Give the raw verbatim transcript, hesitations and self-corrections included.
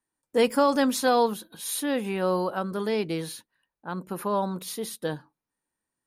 They called themselves Sergio and the Ladies and performed Sister.